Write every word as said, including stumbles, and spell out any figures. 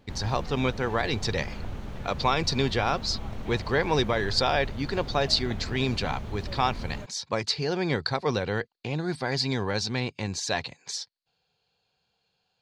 to help them with their writing today. Applying to new jobs? With Grammarly by your side, you can apply to your dream job with confidence by tailoring your cover letter and revising your resume in seconds.